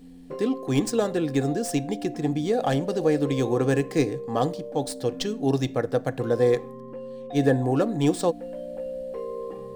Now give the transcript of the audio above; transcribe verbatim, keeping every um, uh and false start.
குயின்ஸ்லாந்தில் இருந்து சிட்னிக்கு திரும்பிய ஐம்பது வயதுடைய ஒருவருக்கு மாங்கி பாக்ஸ் தொற்று உறுதிப்படுத்தப்பட்டுள்ளது. இதன் மூலம் நியூ சவுத்